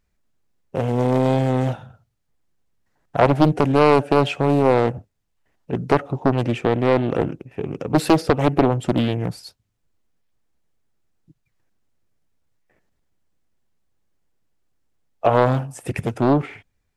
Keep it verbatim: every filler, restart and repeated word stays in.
آه عارف انت اللي هي فيها شوية الدارك كوميدي شوية اللي هي ال- ال- بص يا اسطى بحب العنصريين يا اسطى. اه ديكتاتور.